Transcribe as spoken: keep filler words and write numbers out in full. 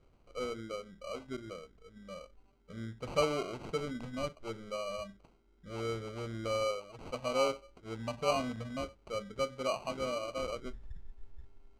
التسوق والشغل هناك والسهرات والمطاعم هناك بجد لا حاجة رايقة جدا.